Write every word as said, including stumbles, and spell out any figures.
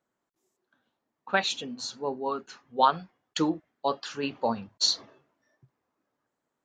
Questions were worth one, two, or three points.